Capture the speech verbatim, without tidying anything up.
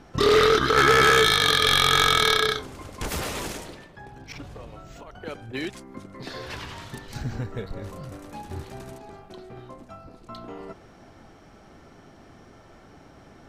Shut the fuck up, dude.